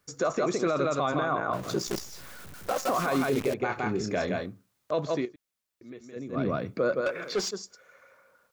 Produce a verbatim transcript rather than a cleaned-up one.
I think we still had a timeout. Just, just that's not how you're going to get back in this game. Obviously, it missed anyway. But just, just